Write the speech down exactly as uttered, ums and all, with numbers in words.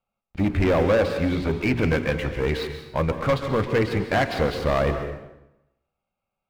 V P L S uses an Ethernet interface on the customer-facing access side